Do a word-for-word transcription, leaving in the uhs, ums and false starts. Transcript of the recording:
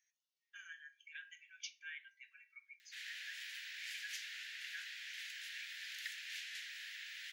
Ala di grande velocità e notevole propensione alla ventilazione.